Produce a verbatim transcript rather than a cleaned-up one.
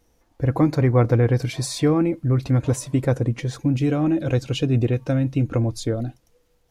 Per quanto riguarda le retrocessioni, l'ultima classificata di ciascun girone retrocede direttamente in Promozione.